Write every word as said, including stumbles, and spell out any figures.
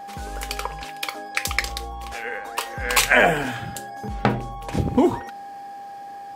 Whew.